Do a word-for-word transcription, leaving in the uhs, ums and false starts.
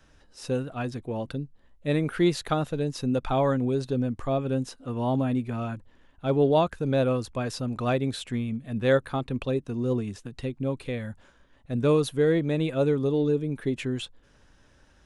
said Isaac Walton, and increase confidence in the power and wisdom and providence of Almighty God, I will walk the meadows by some gliding stream, and there contemplate the lilies that take no care, and those very many other little living creatures